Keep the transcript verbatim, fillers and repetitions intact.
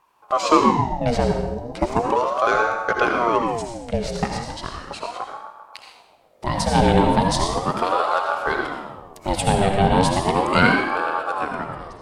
Jeg tror, jeg gør det også.